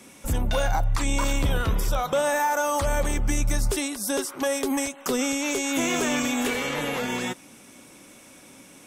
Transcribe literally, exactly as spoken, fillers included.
Where I been, but I don't worry because Jesus made me clean. He made me clean.